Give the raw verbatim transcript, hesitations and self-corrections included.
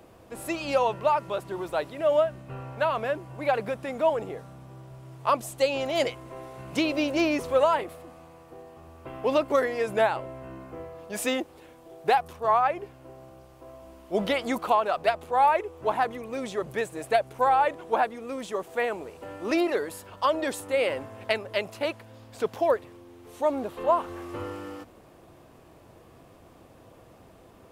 The C E O of Blockbuster was like, you know what? Nah, man, we got a good thing going here. I'm staying in it. D V Ds for life. Well, look where he is now. You see, that pride will get you caught up. That pride will have you lose your business. That pride will have you lose your family. Leaders understand and, and take support from the flock.